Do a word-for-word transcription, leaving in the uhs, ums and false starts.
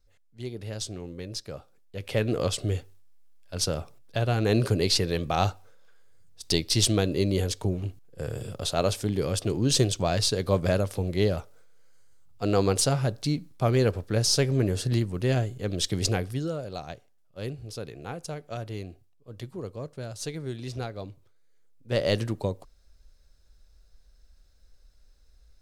virker det her som nogle mennesker, jeg kan også med, altså, er der en anden connection end bare stikke tidsmanden ind i hans kone? Øh, og så er der selvfølgelig også noget udseendsvejse, at godt være, der fungerer. Og når man så har de parametre på plads, så kan man jo så lige vurdere, jamen skal vi snakke videre eller ej? Og enten så er det en nej tak, og er det en, og det kunne da godt være, så kan vi jo lige snakke om, hvad er det, du godt